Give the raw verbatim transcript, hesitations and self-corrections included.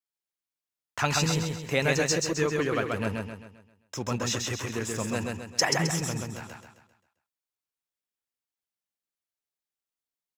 당신이 대낮에 체포되어 끌려갈 때는 두 번 다시 되풀이될 수 없는 짧은 순간입니다.